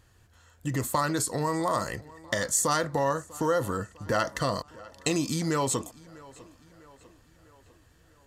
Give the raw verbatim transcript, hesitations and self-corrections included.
You can find us online at sidebar forever dot com. Any emails or